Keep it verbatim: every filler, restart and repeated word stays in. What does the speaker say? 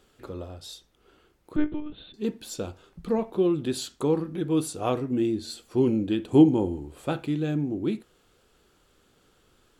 Nicolas, quibus ipsa procul discordibus armis fundit humo facilem vic